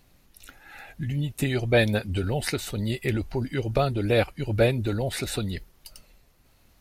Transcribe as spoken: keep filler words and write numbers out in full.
L'unité urbaine de Lons-le-Saunier est le pôle urbain de l'aire urbaine de Lons-le-Saunier.